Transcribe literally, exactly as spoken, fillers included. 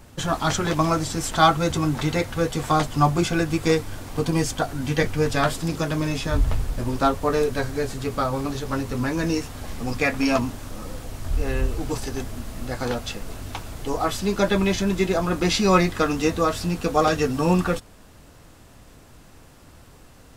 আসলে বাংলাদেশে স্টার্ট হয়েছে মানে ডিটেক্ট হয়েছে ফার্স্ট নব্বই সালের দিকে প্রথমে ডিটেক্ট হয়েছে আর্সেনিক কন্টামিনেশন, এবং তারপরে দেখা গেছে যে বাংলাদেশের পানিতে ম্যাঙ্গানিজ এবং ক্যাডমিয়াম উপস্থিতি দেখা যাচ্ছে। তো আর্সেনিক কন্টামিনেশনে যেটি আমরা বেশি অরিড, কারণ যেহেতু আর্সেনিককে বলা হয় যে নোন